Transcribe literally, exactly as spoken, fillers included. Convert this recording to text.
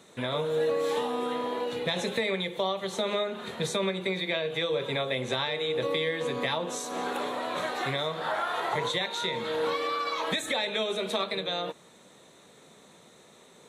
You know? That's the thing, when you fall for someone, there's so many things you gotta deal with, you know, the anxiety, the fears, the doubts, you know? Rejection. This guy knows I'm talking about.